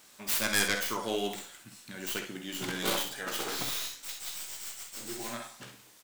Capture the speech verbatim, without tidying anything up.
extended extra hold, you know, just like you would use with any else with hairspray. We want to